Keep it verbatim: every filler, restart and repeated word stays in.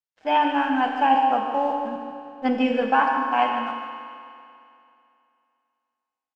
sehr langer Zeit verboten, sind diese Waffenteile noch